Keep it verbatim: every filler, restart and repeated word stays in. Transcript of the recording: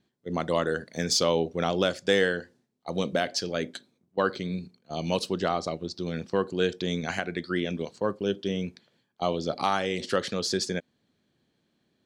with my daughter. And so when I left there, I went back to like working uh, multiple jobs. I was doing forklifting. I had a degree. I'm doing forklifting. I was an I A instructional assistant.